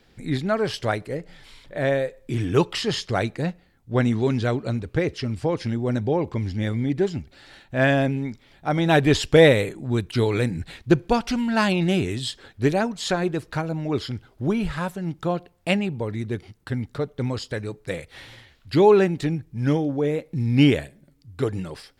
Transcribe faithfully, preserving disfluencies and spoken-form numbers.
He's not a striker. Uh, he looks a striker when he runs out on the pitch. Unfortunately, when a ball comes near him, he doesn't. Um, I mean, I despair with Joelinton. The bottom line is that outside of Callum Wilson, we haven't got anybody that can cut the mustard up there. Joelinton, nowhere near good enough.